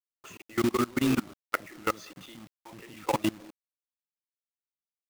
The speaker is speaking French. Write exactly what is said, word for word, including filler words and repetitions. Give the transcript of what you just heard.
Hugh Goldwyn, University of Californie.